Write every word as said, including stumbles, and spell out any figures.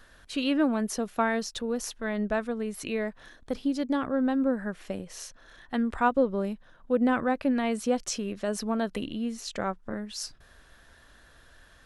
She even went so far as to whisper in Beverly's ear that he did not remember her face, and probably would not recognize Yetive as one of the eavesdroppers.